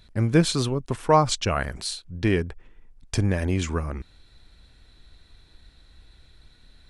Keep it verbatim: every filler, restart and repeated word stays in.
And this is what the Frost Giants did to Nanny's Run.